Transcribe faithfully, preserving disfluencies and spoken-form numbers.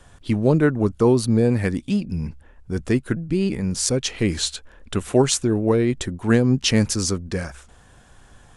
He wondered what those men had eaten that they could be in such haste to force their way to grim chances of death.